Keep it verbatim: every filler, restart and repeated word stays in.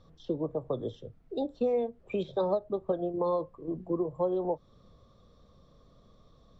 سقوط خودشه. این که پیشنهاد بکنیم ما گروه های